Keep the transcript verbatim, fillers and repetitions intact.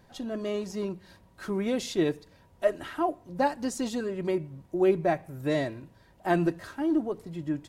Such an amazing career shift, and how that decision that you made way back then, and the kind of work that you do